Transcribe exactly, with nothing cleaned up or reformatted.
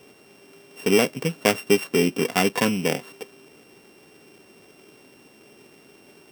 Select the fastest way to Icon Loft.